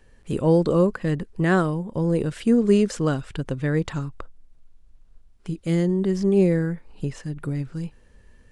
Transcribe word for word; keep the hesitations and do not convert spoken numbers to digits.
The old oak had now only a few leaves left at the very top. "The end is near," he said gravely.